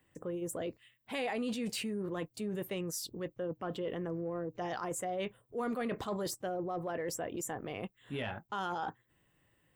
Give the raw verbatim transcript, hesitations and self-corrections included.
Basically is like, hey, I need you to like do the things with the budget and the war that I say, or I'm going to publish the love letters that you sent me. Yeah. Uh,